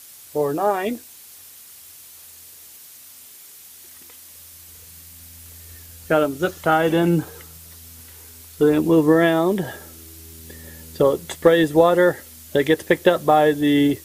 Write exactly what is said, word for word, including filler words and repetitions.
for nine. Got them zip tied in so they don't move around. So it sprays water that gets picked up by the